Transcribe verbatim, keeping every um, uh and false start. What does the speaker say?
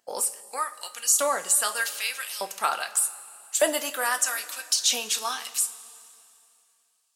or open a store to sell their favorite health products. Trinity grads are equipped to change lives.